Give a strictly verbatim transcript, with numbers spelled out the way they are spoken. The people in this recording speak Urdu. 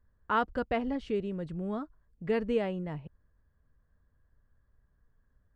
آپ کا پہلا شعری مجموعہ گرد آئینہ ہے۔